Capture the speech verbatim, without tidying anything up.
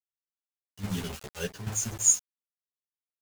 ihren Verwaltungssitz